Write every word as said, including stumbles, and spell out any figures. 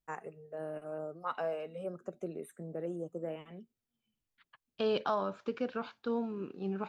اللي هي مكتبة الإسكندرية كده يعني. ايه اه افتكر رحتهم يعني رحت